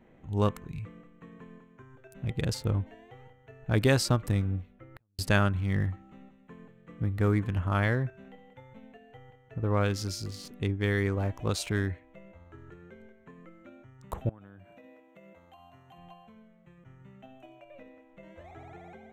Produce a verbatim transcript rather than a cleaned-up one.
Lovely. I guess so. I guess something comes down here. We can go even higher. Otherwise, this is a very lackluster corner.